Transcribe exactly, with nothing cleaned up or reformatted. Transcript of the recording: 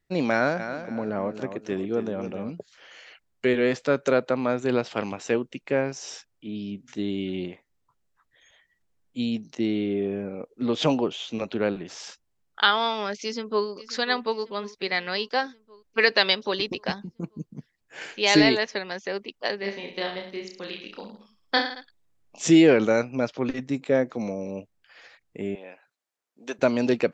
animada, como la otra que te digo de Undone, pero esta trata más de las farmacéuticas y de y de los hongos naturales. Ah, sí, es un poco, suena un poco conspiranoica, pero también política. Si habla de Sí, las farmacéuticas, definitivamente es político. sí, ¿verdad? Más política como eh, de, también del